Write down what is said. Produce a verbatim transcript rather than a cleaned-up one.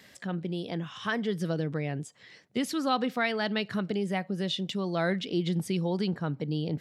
company and hundreds of other brands. This was all before I led my company's acquisition to a large agency holding company in